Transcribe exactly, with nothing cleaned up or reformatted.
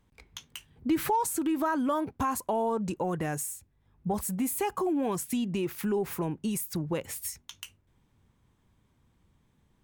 The first river long pass all the others, but the second one still dey flow from east to west.